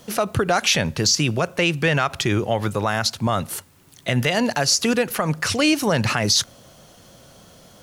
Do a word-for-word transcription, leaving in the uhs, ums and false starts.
of production to see what they've been up to over the last month. And then a student from Cleveland High School